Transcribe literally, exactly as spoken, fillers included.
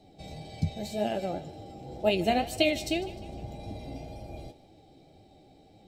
Where's the other one? Wait, is that upstairs too?